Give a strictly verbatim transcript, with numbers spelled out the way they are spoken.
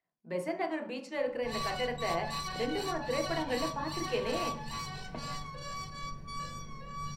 பெசன்ட் நகர் பீச்ல இருக்கிற இந்த கட்டடத்தை ரெண்டு மூணு திரைப்படங்கள்ல பாத்திருக்கேனே.